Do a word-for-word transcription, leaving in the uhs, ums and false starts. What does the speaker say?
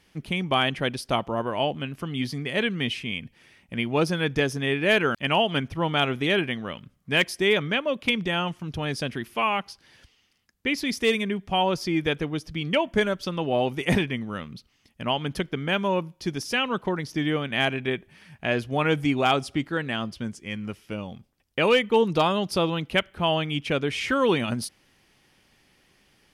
and came by and tried to stop Robert Altman from using the editing machine, and he wasn't a designated editor, and Altman threw him out of the editing room. Next day, a memo came down from twentieth Century Fox, basically stating a new policy that there was to be no pinups on the wall of the editing rooms. And Altman took the memo to the sound recording studio and added it as one of the loudspeaker announcements in the film. Elliott Gould and Donald Sutherland kept calling each other Shirley on